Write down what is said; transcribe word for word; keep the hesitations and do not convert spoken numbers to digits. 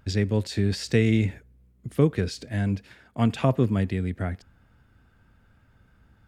was able to stay focused and on top of my daily practice.